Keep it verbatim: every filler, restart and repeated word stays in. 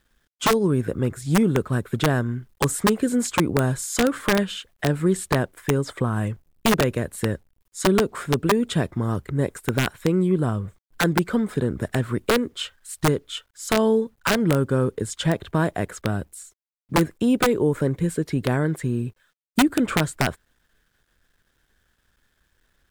Jewelry that makes you look like the gem, or sneakers and streetwear so fresh, every step feels fly. eBay gets it. So look for the blue check mark next to that thing you love, and be confident that every inch, stitch, sole, and logo is checked by experts. With eBay Authenticity Guarantee, you can trust that